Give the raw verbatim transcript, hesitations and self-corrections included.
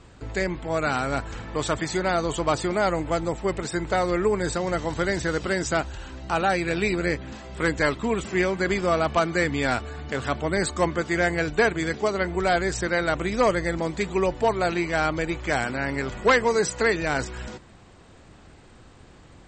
temporada. Los aficionados ovacionaron cuando fue presentado el lunes a una conferencia de prensa al aire libre frente al Coors Field debido a la pandemia. El japonés competirá en el derbi de cuadrangulares, será el abridor en el montículo por la Liga Americana. En el Juego de Estrellas,